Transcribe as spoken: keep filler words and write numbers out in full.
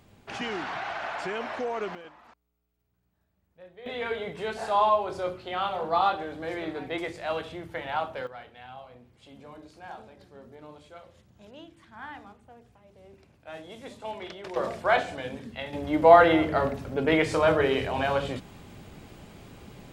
Q, Tim Quarterman. That video you just saw was of Kiana Rogers, maybe the biggest L S U fan out there right now, and she joins us now. Thanks for being on the show. Anytime. I'm so excited. Uh, you just told me you were a freshman, and you've already are the biggest celebrity on L S U.